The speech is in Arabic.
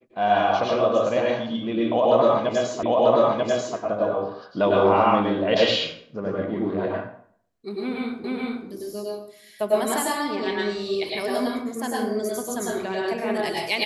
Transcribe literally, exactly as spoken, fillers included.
آه عشان اقدر استريح فيه، او اقدر اريح نفسي او اقدر اريح نفسي حتى لو لو هعمل عش زي ما بيقولوا يعني. بالظبط. طب مثلا يعني احنا قلنا ممكن مثلا نستقسم لو هنتكلم عن الاكل، يعني